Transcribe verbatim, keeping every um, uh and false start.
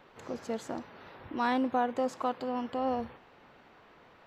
వచ్చారు సార్. మా ఆయన పడితే కొట్టడంతో